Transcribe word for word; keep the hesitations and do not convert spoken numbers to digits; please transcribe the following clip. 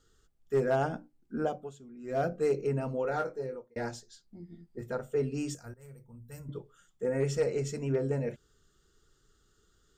te da la posibilidad de enamorarte de lo que haces, uh-huh. de estar feliz, alegre, contento, tener ese, ese nivel de energía.